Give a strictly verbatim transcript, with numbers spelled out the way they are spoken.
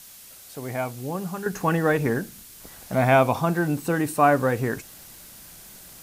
So we have one hundred twenty right here, and I have one hundred thirty-five right here.